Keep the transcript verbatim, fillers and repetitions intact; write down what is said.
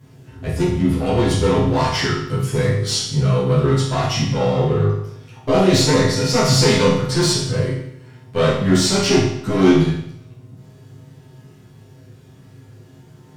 I think you've always been a watcher of things, you know, whether it's bocce ball or all these things. That's not to say you don't participate, but you're such a good